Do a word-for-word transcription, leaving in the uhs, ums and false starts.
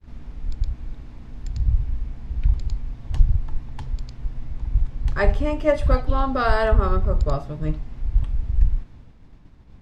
I can't catch Pokemon, but I don't have my Pokeballs with me.